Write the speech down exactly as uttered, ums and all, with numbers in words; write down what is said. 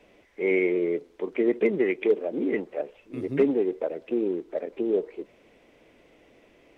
eh, porque depende de qué herramientas, uh-huh. depende de para qué, para qué objetivo.